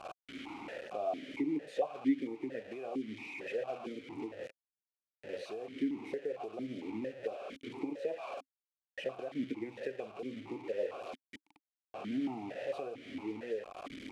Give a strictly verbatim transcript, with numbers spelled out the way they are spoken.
فكلمة صاحب دي كانت كلمة كبيرة أوي، مش أي حد يقولها. بس هي كلمة فكرة كلها إن أنت تكون صح شخص رسمي ترجمة تقدر تقول بتكون تلاتة. إنما حصل